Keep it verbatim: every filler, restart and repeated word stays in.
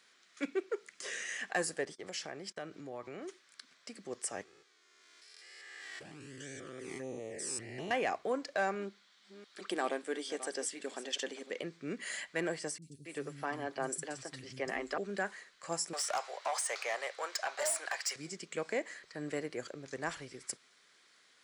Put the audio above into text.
Also werde ich ihr wahrscheinlich dann morgen die Geburt zeigen. Naja, und ähm, genau, dann würde ich jetzt das Video auch an der Stelle hier beenden. Wenn euch das Video gefallen hat, dann lasst natürlich gerne einen Daumen da. Kostenloses Abo auch sehr gerne. Und am besten aktiviert die Glocke, dann werdet ihr auch immer benachrichtigt,